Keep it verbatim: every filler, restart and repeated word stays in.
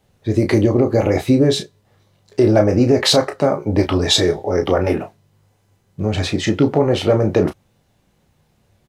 Es decir, que yo creo que recibes en la medida exacta de tu deseo o de tu anhelo, ¿no? Es así, si tú pones realmente el